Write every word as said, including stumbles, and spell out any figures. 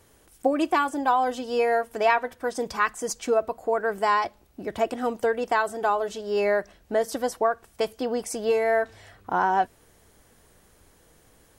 forty thousand dollars a year. For the average person, taxes chew up a quarter of that. You're taking home thirty thousand dollars a year. Most of us work fifty weeks a year. Uh,